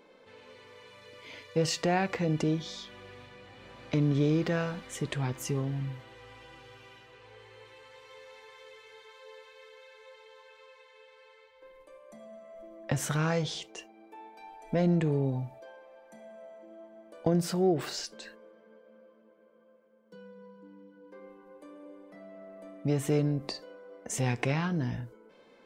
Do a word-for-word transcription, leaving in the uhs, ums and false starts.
Wir stärken dich in jeder Situation. Es reicht, wenn du uns rufst. Wir sind sehr gerne